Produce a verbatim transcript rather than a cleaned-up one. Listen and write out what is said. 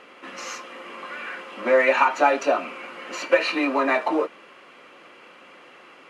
Very hot item, especially when I cook.